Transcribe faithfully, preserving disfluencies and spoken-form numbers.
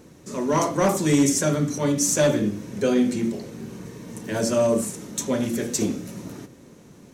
Uh, r- roughly seven point seven billion people as of twenty fifteen.